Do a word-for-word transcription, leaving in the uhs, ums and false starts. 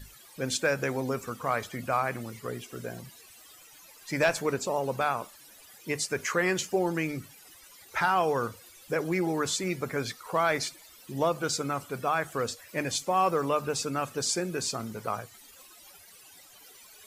But instead, they will live for Christ, who died and was raised for them. See, that's what it's all about. It's the transforming power that we will receive because Christ loved us enough to die for us, and His Father loved us enough to send His Son to die.